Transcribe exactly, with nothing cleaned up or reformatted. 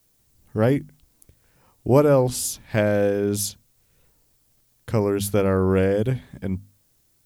right? What else has colors that are red and